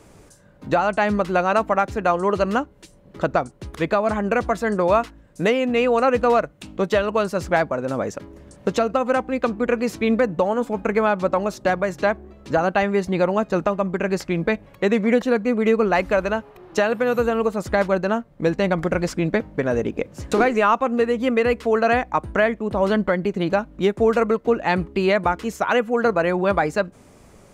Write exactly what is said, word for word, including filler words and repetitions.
ज़्यादा टाइम मत लगाना, फटाक से डाउनलोड करना, खत्म। रिकवर हंड्रेड परसेंट होगा। नहीं नहीं होना रिकवर तो चैनल को अनसब्सक्राइब कर देना भाई साहब। तो चलता हूँ फिर अपनी कंप्यूटर की स्क्रीन पे, दोनों सॉफ्टवेयर के मैं बताऊंगा स्टेप बाय स्टेप, ज़्यादा टाइम वेस्ट नहीं करूँगा। चलता हूँ कंप्यूटर की स्क्रीन पे। यदि वीडियो अच्छी लगती है वीडियो को लाइक कर देना, चैनल पे नहीं होता चैनल को सब्सक्राइब कर देना। मिलते हैं कंप्यूटर की स्क्रीन पे बिना देरी के। तो गाइस यहाँ पर मैं देखिए मेरा एक फोल्डर है अप्रैल टू थाउजेंड ट्वेंटी थ्री का। ये फोल्डर बिल्कुल एम्प्टी है, बाकी सारे फोल्डर भरे हुए हैं भाई साहब।